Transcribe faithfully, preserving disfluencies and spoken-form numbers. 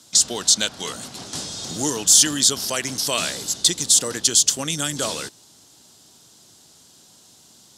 Sports Network. World Series of Fighting five. Tickets start at just twenty-nine dollars.